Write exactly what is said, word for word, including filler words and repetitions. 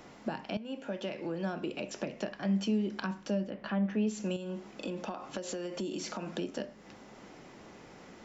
but any project will not be expected until after the country's main import facility is completed.